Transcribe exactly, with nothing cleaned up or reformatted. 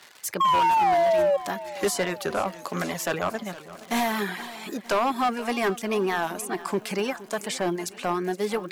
ska behålla dem eller inte. Hur ser det ut idag? Kommer ni sälja av en del? Eh, idag har vi väl egentligen inga såna konkreta försörjningsplaner. Vi gjorde